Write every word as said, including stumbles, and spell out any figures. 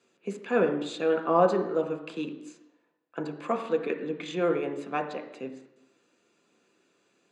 His poems show an ardent love of Keats and a profligate luxuriance of adjectives.